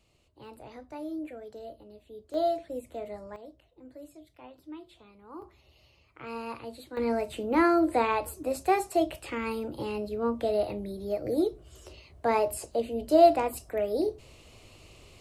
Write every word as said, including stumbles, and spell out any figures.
And I hope that you enjoyed it. And if you did, please give it a like and please subscribe to my channel. Uh, I just want to let you know that this does take time and you won't get it immediately. But if you did, that's great.